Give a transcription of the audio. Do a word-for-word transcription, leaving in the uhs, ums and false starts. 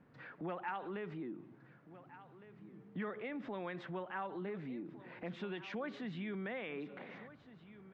will outlive you. Will outlive you. Your influence will outlive you. And so the choices you make